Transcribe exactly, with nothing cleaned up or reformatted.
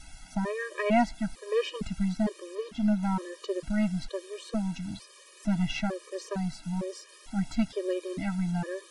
Sire, I ask your permission to present the Legion of Honor to the bravest of your soldiers, said a sharp, precise voice, articulating every letter.